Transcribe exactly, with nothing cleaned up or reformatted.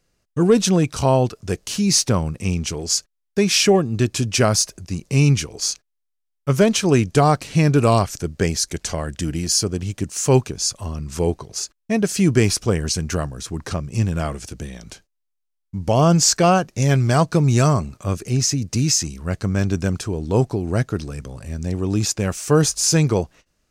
Originally called the Keystone Angels, they shortened it to just the Angels. Eventually, Doc handed off the bass guitar duties so that he could focus on vocals, and a few bass players and drummers would come in and out of the band. Bon Scott and Malcolm Young of A C D C recommended them to a local record label, and they released their first single,